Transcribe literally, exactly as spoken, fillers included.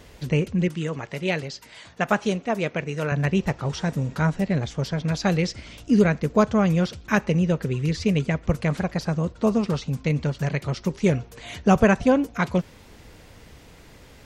De, de biomateriales. La paciente había perdido la nariz a causa de un cáncer en las fosas nasales y durante cuatro años ha tenido que vivir sin ella porque han fracasado todos los intentos de reconstrucción. La operación ha